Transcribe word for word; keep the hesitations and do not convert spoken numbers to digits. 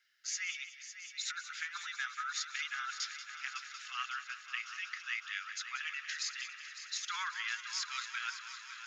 See, certain family members may not have the father that they think they do. It's quite an interesting story, and this goes back